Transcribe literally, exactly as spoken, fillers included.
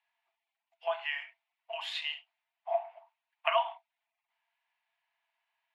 Croyez aussi en moi. Alors,